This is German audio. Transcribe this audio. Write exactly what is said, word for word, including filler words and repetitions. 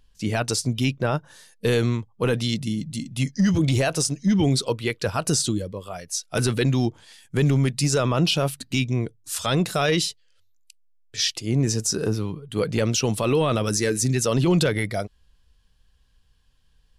die härtesten Gegner ähm, oder die, die, die, die Übung, die härtesten Übungsobjekte hattest du ja bereits. Also wenn du, wenn du mit dieser Mannschaft gegen Frankreich bestehen, ist jetzt, also du, die haben schon verloren, aber sie sind jetzt auch nicht untergegangen.